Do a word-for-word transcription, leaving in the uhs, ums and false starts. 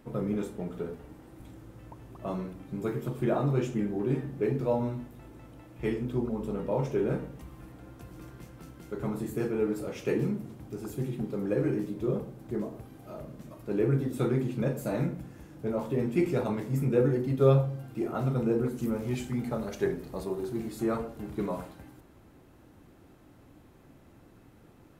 oder Minuspunkte. Ähm, und da gibt es noch viele andere Spielmodi, Weltraum, Heldentum und so eine Baustelle. Da kann man sich selber Levels erstellen. Das ist wirklich mit einem Level-Editor gemacht. Der Level-Editor soll wirklich nett sein, denn auch die Entwickler haben mit diesem Level-Editor die anderen Levels, die man hier spielen kann, erstellt. Also das ist wirklich sehr gut gemacht.